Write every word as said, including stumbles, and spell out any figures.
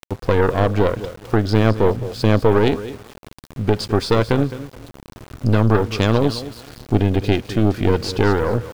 player object. For example, sample rate, bits per second, number of channels would indicate two if you had stereo,